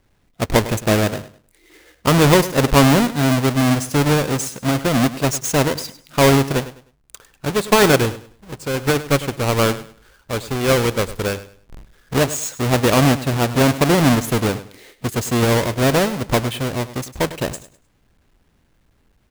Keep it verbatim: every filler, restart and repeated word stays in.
a podcast by Reddit. I'm the host, Eddie Palmen, and with me in the studio is my friend Niklas Sävås. How are you today? I'm just fine, Eddie. It's a great pleasure to have our, our C E O with us today. Yes, we have the honor to have Björn Fahlén in the studio. He's the C E O of Reddit, the publisher of this podcast.